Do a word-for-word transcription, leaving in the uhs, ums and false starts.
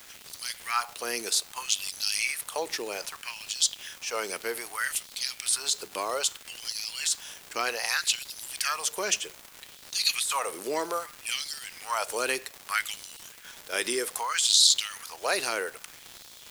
Mike Rock playing a supposedly naive cultural anthropologist, showing up everywhere from campuses to bars to bowling alleys, trying to answer the movie title's question. Think of a sort of warmer, younger, and more athletic Michael Moore. The idea, of course, is to start with a lighthearted